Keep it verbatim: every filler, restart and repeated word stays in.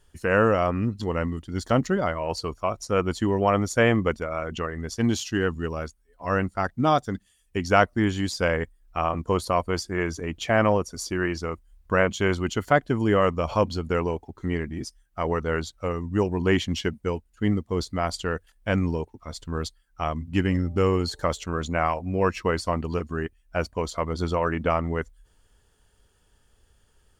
fair, um, when I moved to this country, I also thought uh, the two were one and the same, but uh, joining this industry, I've realized they are in fact not. And exactly as you say, um, Post Office is a channel. It's a series of branches, which effectively are the hubs of their local communities, uh, where there's a real relationship built between the postmaster and the local customers, um, giving those customers now more choice on delivery, as Post Office has already done with